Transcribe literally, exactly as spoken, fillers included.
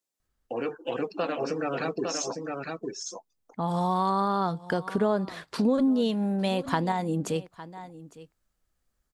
어렵, 어렵다라고 생각을 하고 있어. 생각을 하고 있어. 아, 그러니까 그런 부모님에 관한 이제